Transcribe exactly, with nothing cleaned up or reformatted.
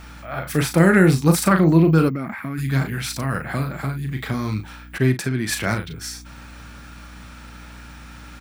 Uh, for starters, let's talk a little bit about how you got your start. How, how did you become creativity strategist?